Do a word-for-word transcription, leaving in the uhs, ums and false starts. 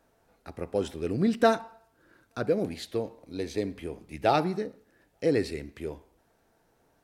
A proposito dell'umiltà, abbiamo visto l'esempio di Davide e l'esempio